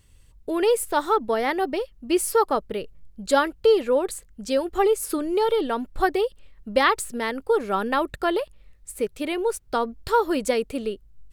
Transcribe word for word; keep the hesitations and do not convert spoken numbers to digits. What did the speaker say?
ଉଣେଇଶଶହ ବୟାନବେ ବିଶ୍ୱକପ୍‌ରେ ଜଣ୍ଟି ରୋଡ୍ସ ଯେଉଁଭଳି ଶୂନ୍ୟରେ ଲମ୍ଫ ଦେଇ ବ୍ୟାଟ୍ସମ୍ୟାନ୍‌ଙ୍କୁ ରନ୍ ଆଉଟ୍ କଲେ, ସେଥିରେ ମୁଁ ସ୍ତବ୍ଧ ହୋଇଯାଇଥିଲି।